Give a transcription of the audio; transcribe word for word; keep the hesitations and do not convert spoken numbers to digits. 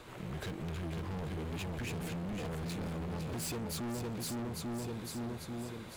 Wir könnten natürlich auch noch über welche Bücher für Bücher bis hin zu, zu, zu, zu, zu, zu,